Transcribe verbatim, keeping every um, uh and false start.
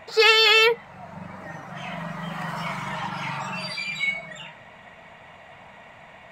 शेर।